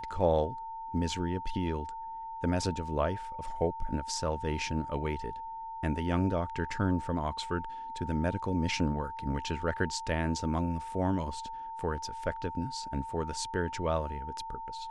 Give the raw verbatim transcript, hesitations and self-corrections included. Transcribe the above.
Called, misery appealed, the message of life, of hope, and of salvation awaited, and the young doctor turned from Oxford to the medical mission work in which his record stands among the foremost for its effectiveness and for the spirituality of its purpose.